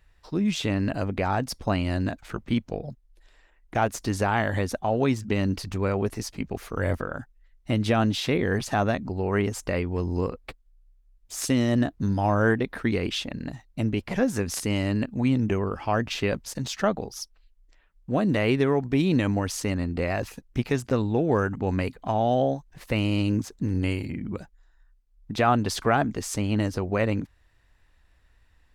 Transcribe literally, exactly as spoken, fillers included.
conclusion of God's plan for people. God's desire has always been to dwell with his people forever, and John shares how that glorious day will look. Sin marred creation, and because of sin, we endure hardships and struggles. One day there will be no more sin and death because the Lord will make all things new. John described the scene as a wedding